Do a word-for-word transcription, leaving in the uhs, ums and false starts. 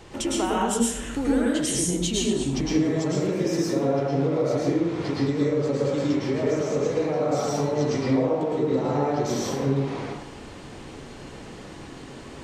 ativados durante esse retiro. Tivemos a necessidade no Brasil de termos aqui diversas declarações de autoridade,